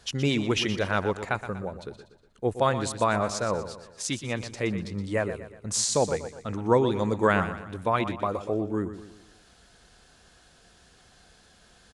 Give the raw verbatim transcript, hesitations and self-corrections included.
me wishing to have what Catherine wanted, or find us by ourselves, seeking entertainment and yelling, and sobbing, and rolling on the ground, divided by the whole room.